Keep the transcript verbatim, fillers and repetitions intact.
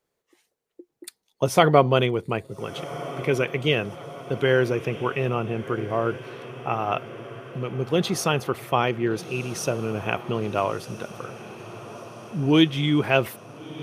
Let's talk about money with Mike McGlinchey, because again, the Bears, I think, were in on him pretty hard. Uh, McGlinchey signs for five years, eighty-seven and a half million dollars in Denver. Would you have